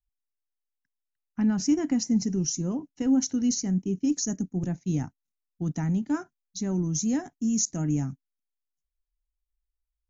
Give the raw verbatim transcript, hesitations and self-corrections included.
En el si d'aquesta institució féu estudis científics de topografia, botànica, geologia i història.